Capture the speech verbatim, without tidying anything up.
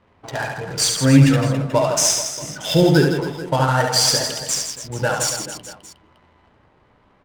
contact with a stranger on the bus and hold it for five seconds without speaking.